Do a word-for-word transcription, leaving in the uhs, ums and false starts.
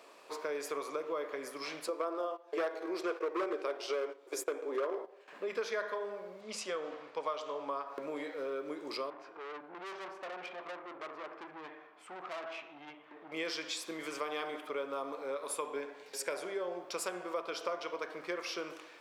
Polska jest rozległa, jaka jest zróżnicowana, jak różne problemy także występują, no i też jaką misję poważną ma mój, mój urząd. Mój urząd staram się naprawdę bardzo aktywnie słuchać i mierzyć z tymi wyzwaniami, które nam osoby wskazują. Czasami bywa też tak, że po takim pierwszym